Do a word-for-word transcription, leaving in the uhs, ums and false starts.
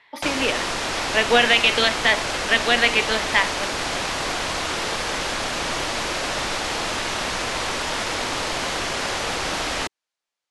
posibilidad. Recuerda que tú estás, recuerda que tú estás.